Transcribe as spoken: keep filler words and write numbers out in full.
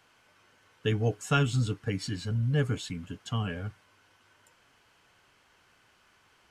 They walk thousands of paces and never seem to tire.